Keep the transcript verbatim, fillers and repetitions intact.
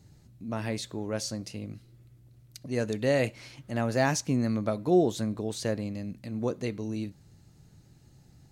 my high school wrestling team the other day, and I was asking them about goals and goal setting and, and what they believed.